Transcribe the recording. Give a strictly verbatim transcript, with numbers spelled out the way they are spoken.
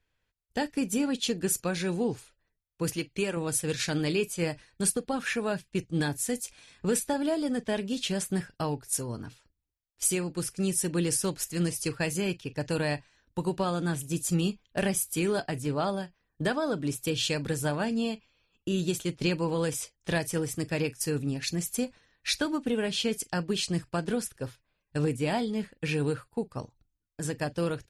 Так и девочек госпожи Вулф после первого совершеннолетия, наступавшего в пятнадцать, выставляли на торги частных аукционов. Все выпускницы были собственностью хозяйки, которая покупала нас с детьми, растила, одевала, давала блестящее образование и, если требовалось, тратилась на коррекцию внешности, чтобы превращать обычных подростков в идеальных живых кукол, за которых